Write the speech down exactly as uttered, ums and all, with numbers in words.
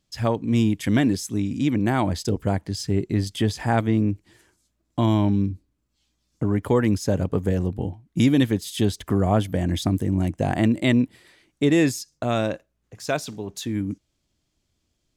It's helped me tremendously. Even now, I still practice it, is just having um, a recording setup available, even if it's just GarageBand or something like that. And and it is uh, accessible to